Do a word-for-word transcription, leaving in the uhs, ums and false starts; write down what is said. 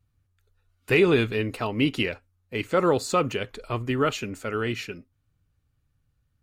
They live in Kalmykia, a federal subject of the Russian Federation.